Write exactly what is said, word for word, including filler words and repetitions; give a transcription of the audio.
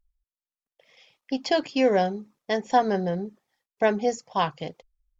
He took Urim and Thummim from his pocket.